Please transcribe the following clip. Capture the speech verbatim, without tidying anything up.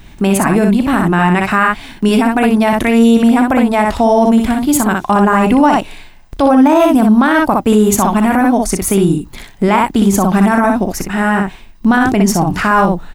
เมษายนที่ผ่านมานะคะมีทั้งปริญญาตรีมีทั้งปริญญาโทมีทั้งที่สมัครออนไลน์ด้วยตัวเลขเนี่ยมากกว่าปีสองพันห้าร้อยหกสิบสี่และปีสองพันห้าร้อยหกสิบห้ามากเป็นสองเท่า